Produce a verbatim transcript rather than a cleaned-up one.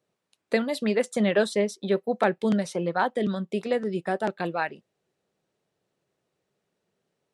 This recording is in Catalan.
Té unes mides generoses i ocupa el punt més elevat del monticle dedicat al Calvari.